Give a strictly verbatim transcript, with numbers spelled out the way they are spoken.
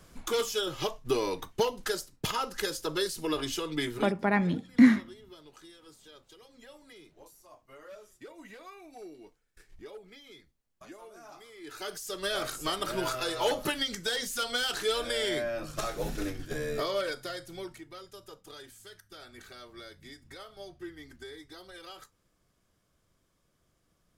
כושר הוטדוג, פודקאסט, פודקאסט הבייסבול הראשון בעברית. Para mí. שלום יוני. What's up, Perez? יו יו. יוני. יוני, חג שמח. מה אנחנו חי? אופנינג דיי שמח, יוני. חג אופנינג דיי. אוי, אתה אתמול קיבלת את הטרייפקטה, אני חייב להגיד. גם אופנינג דיי, גם ערך